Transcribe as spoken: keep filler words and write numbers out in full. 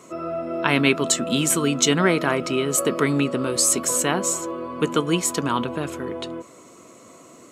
I am able to easily generate ideas that bring me the most success with the least amount of effort.